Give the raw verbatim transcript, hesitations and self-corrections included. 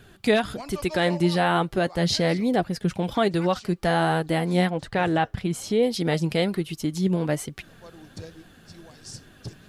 cœur, t'étais quand même déjà un peu attaché à lui, d'après ce que je comprends, et de voir que ta dernière, en tout cas, l'appréciait, j'imagine quand même que tu t'es dit, bon, bah, c'est plus...